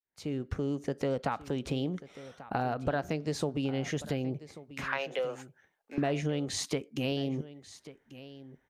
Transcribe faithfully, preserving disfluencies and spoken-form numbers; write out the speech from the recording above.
to prove that they're a top three team. Uh, but I think this will be an interesting kind of measuring stick game